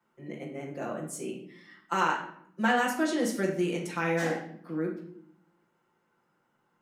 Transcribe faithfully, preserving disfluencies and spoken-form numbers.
And and then go and see. Uh, my last question is for the entire group.